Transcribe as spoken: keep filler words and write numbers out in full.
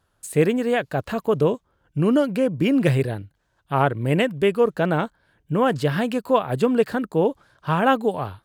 ᱥᱮᱹᱨᱮᱹᱧ ᱨᱮᱭᱟᱜ ᱠᱟᱛᱷᱟ ᱠᱚᱫᱚ ᱱᱩᱱᱟᱹᱜ ᱜᱮ ᱵᱤᱱ ᱜᱟᱹᱦᱤᱨᱟᱱ ᱟᱨ ᱢᱮᱱᱮᱫ ᱵᱮᱜᱚᱨ ᱠᱟᱱᱟ, ᱱᱚᱶᱟ ᱡᱟᱦᱟᱸᱭ ᱜᱮᱠᱚ ᱟᱸᱡᱚᱢ ᱞᱮᱠᱷᱟᱱ ᱠᱚ ᱦᱟᱦᱟᱲᱟᱜᱚᱜᱼᱟ ᱾